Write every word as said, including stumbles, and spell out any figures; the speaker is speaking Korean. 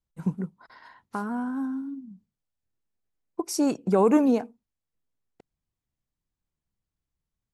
영로. 아, 혹시 여름이